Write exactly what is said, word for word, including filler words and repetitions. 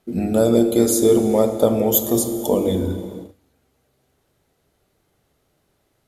Nada que hacer, mata moscas con él.